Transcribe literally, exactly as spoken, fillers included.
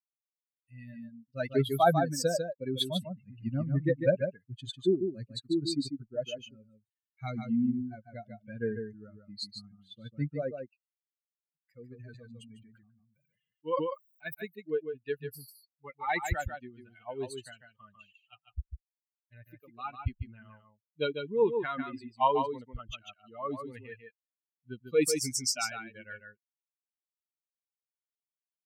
And like, like it was a five minute set, set, but it was fun. Like, you know, you're getting better, better, which is cool. Like, it's cool to see the progression of how you have gotten better throughout these times. So I think like COVID has almost made you become better. Well, I think what the difference, what I try to do is I always try to punch up. And I think a lot of people now, the rule of comedy is you always want to punch up. You always want to hit the places in society that are